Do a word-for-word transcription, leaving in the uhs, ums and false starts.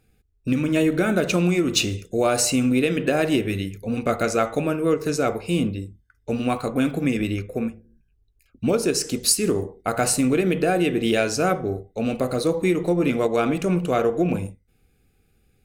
Ni munya-Uganda ky'omwiruki owasimbwire emidaali ebiri omu mpaka za Commonwealth za Buhindi omu mwaka gw'enkumi ibiri ikumi. Moses Kipsiro akasimbura emidaali ebiri ya zaabu omu mpaka z'okwiruka oburingwa bwa mita omutwaro gumwe